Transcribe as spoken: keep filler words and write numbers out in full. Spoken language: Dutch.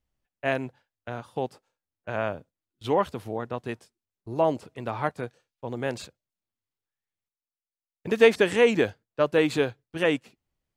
En uh, God uh, zorgt ervoor dat dit landt in de harten van de mensen. En dit heeft de reden dat deze preek